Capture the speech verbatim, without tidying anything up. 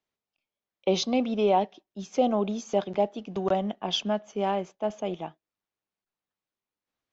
Esne-bideak izen hori zergatik duen asmatzea ez da zaila.